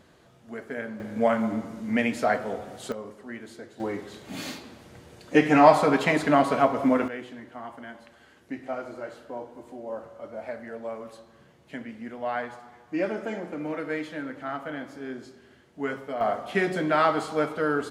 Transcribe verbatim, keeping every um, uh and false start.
within one mini cycle, so three to six weeks. It can also, the chains can also help with motivation and confidence because, as I spoke before, of the heavier loads can be utilized. The other thing with the motivation and the confidence is with uh, kids and novice lifters,